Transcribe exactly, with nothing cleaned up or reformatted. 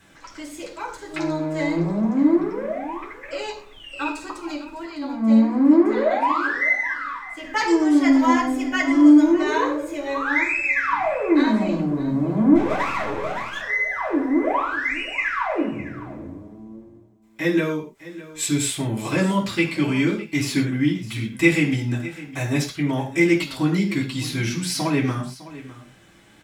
que c'est entre ton antenne et entre ton épaule et l'antenne que tu as. C'est pas de gauche à droite, c'est pas de haut en bas, c'est vraiment un rythme. Hello, ce son vraiment très curieux est celui du thérémine, un instrument électronique qui se joue sans les mains.